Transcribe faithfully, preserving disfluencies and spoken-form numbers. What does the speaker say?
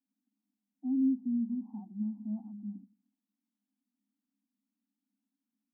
Anything to have your hair again.